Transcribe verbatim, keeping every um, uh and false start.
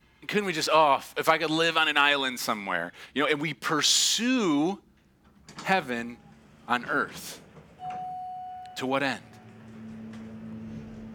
Couldn't we just, oh, if I could live on an island somewhere, you know, and we pursue heaven on earth. To what end?